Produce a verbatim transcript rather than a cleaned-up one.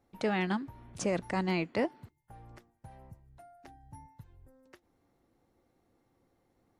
ഇട്ട് വേണം ചേർക്കാനായിട്ട്.